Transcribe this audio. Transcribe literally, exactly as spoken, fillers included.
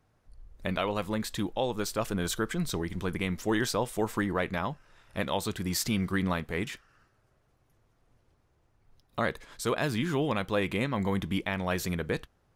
And I will have links to all of this stuff in the description, so where you can play the game for yourself for free right now, and also to the Steam Greenlight page. Alright, so as usual, when I play a game, I'm going to be analyzing it a bit.